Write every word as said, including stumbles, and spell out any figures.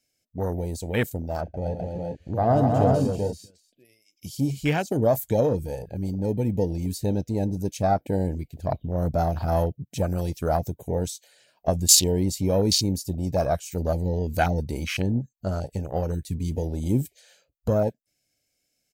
we're ways away from that. But, but Ron just, just he he has a rough go of it. I mean, nobody believes him at the end of the chapter, and we can talk more about how generally throughout the course of the series, he always seems to need that extra level of validation uh, in order to be believed. But